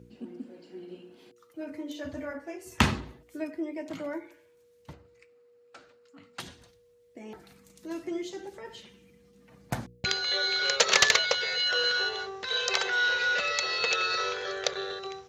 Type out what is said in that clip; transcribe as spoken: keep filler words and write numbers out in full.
For eternity. Blue, can you shut the door, please? Blue, can you get the door? Thank you. Blue, can you shut the fridge?